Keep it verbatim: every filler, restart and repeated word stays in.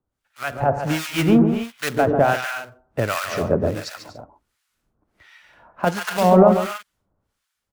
و تصمیم گیری به بشر ارائه شده در این زمان. حضرت بحالا